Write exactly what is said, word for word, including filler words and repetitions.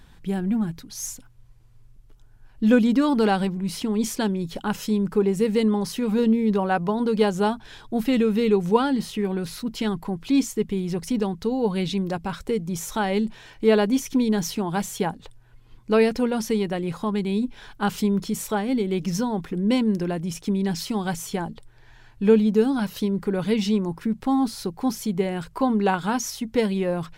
Bienvenue à tous. Le leader de la révolution islamique affirme que les événements survenus dans la bande de Gaza ont fait lever le voile sur le soutien complice des pays occidentaux au régime d'apartheid d'Israël et à la discrimination raciale. L'ayatollah Sayyid Ali Khamenei affirme qu'Israël est l'exemple même de la discrimination raciale. Le leader affirme que le régime occupant se considère comme la race supérieure